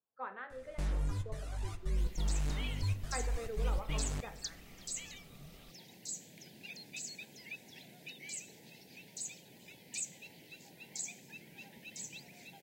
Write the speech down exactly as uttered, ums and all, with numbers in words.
ก่อนหน้านี้ก็ยังเห็นตัวปกติดีใครจะไปรู้หรอว่าเขาคิดแบบนั้น